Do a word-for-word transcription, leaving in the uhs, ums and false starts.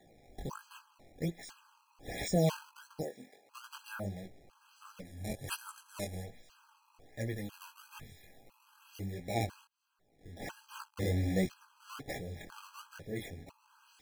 It's so important. Everything in your body is make vibration.